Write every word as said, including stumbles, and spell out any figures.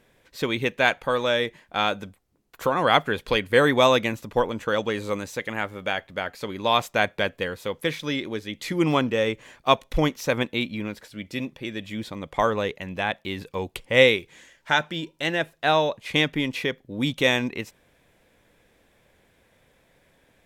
So we hit that parlay. Uh, the Toronto Raptors played very well against the Portland Trailblazers on the second half of a back-to-back, so we lost that bet there. So officially, it was a two-in-one day, up zero point seven eight units because we didn't pay the juice on the parlay, and that is okay. Happy N F L Championship weekend. It's